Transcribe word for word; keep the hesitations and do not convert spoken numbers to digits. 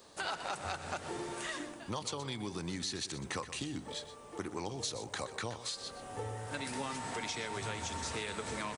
Not only will the new system cut queues, but it will also cut costs. Having one British Airways agent here looking after